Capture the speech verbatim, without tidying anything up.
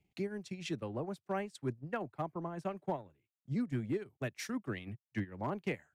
Guarantees you the lowest price with no compromise on quality. You do you. Let TruGreen do your lawn care.